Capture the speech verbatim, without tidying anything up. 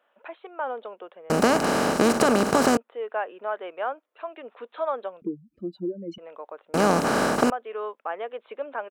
팔십만 원 정도 되는데 일 점 이 퍼센트가 인하되면 평균 구천 원 정도 더 저렴해지는 거거든요. 한마디로 만약에 지금 당